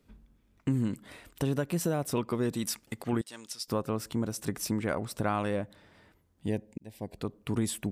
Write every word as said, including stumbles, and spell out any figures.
Mm-hmm. Takže taky se dá celkově říct i kvůli těm cestovatelským restrikcím, že Austrálie je de facto turistů